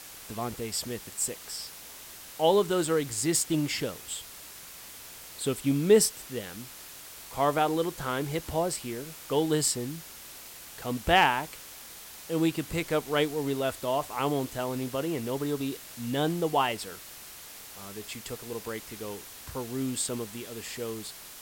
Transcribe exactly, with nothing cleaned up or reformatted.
Devontae Smith at six. All of those are existing shows. So if you missed them, carve out a little time, hit pause here, go listen, come back, and we can pick up right where we left off. I won't tell anybody, and nobody will be none the wiser uh, that you took a little break to go peruse some of the other shows